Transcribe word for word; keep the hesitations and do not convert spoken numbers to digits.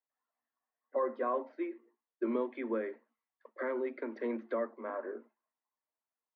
Our galaxy, the Milky Way, apparently contains dark matter.